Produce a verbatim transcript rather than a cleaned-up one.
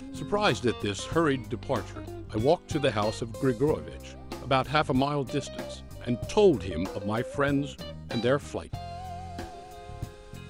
Surprised at this hurried departure, I walked to the house of Grigorovich, about half a mile distance, and told him of my friends and their flight.